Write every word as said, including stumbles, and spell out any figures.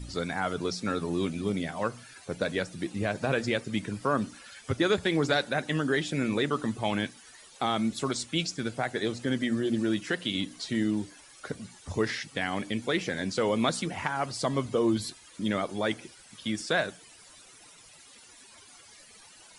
an avid listener of the Loonie Hour, but that has to be yeah, that has yet to be confirmed. But the other thing was that that immigration and labor component um, sort of speaks to the fact that it was going to be really, really tricky to push down inflation. And so unless you have some of those, you know, like Keith said,